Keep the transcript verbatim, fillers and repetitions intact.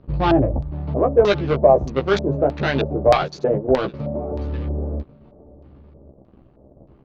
planet. I'm up there looking for fossils, but first it's not trying to survive, staying warm.